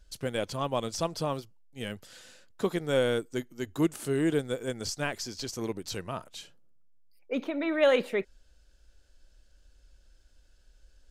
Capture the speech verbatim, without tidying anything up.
spend our time on. And sometimes, you know, cooking the, the, the good food and the, and the snacks is just a little bit too much. It can be really tricky.